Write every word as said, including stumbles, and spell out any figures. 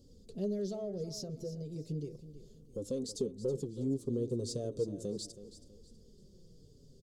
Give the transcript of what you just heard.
And there's always something that you can do. Well, thanks to both of you for making this happen. Thanks to